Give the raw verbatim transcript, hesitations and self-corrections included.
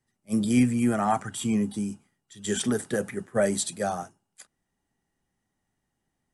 and give you an opportunity to just lift up your praise to God.